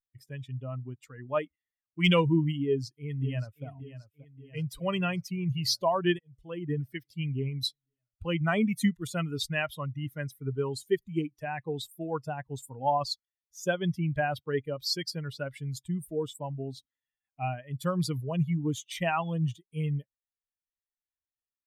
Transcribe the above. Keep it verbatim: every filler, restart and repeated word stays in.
extension done with Trey White. We know who he is in the N F L. In twenty nineteen, he started and played in fifteen games, played ninety-two percent of the snaps on defense for the Bills, fifty-eight tackles, four tackles for loss, seventeen pass breakups, six interceptions, two forced fumbles. Uh, in terms of when he was challenged in